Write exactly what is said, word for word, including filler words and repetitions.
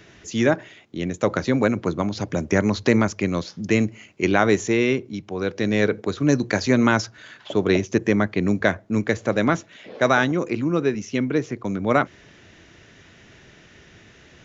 Y en esta ocasión, bueno, pues vamos a plantearnos temas que nos den el A B C y poder tener pues una educación más sobre este tema que nunca, nunca está de más. Cada año, el uno de diciembre, se conmemora